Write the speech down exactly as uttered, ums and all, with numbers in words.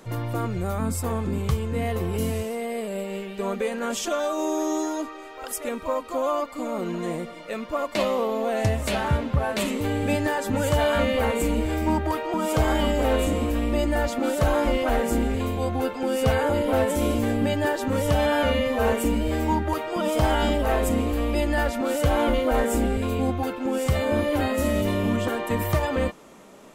Femme nan son minelier. Tombe nan show paske m'poko konnen, m'poko we. Sampati, ménage mwen. Sampati, boubout mwen. Sampati, ménage mwen. Sampati, boubout mwen. Sampati, ménage mwen. Sampati, boubout mwen. Sampati, ménage mwen. Sampati, boubout mwen. Ou j'en te ferme.